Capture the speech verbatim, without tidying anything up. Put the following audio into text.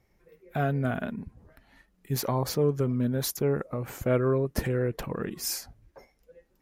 Anand is also the Minister of Federal Territories.